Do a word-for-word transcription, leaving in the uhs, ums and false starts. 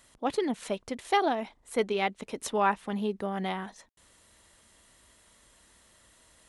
"What an affected fellow," said the Advocate's wife when he had gone out.